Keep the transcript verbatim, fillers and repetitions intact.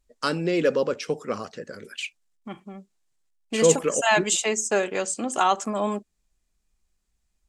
anne ile baba çok rahat ederler. Hı hı. Çok, çok güzel bir şey söylüyorsunuz. Altına onu